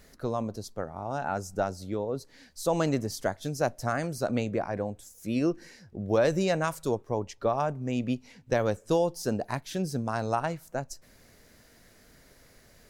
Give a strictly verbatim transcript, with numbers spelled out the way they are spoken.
kilometers per hour, as does yours. So many distractions at times that maybe I don't feel worthy enough to approach God. Maybe there were thoughts and actions in my life that